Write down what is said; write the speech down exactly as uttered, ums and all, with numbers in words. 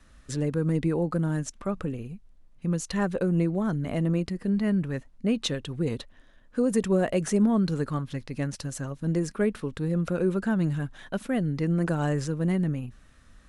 As labour may be organised properly, he must have only one enemy to contend with, nature to wit, who as it were eggs him on to the conflict against herself and is grateful to him for overcoming her, a friend in the guise of an enemy.